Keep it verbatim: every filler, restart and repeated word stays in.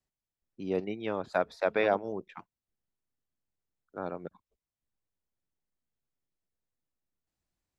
y el niño se, ap- se apega mucho. Claro, me-